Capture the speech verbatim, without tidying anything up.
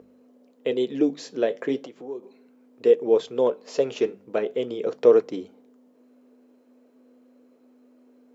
and it looks like creative work that was not sanctioned by any authority.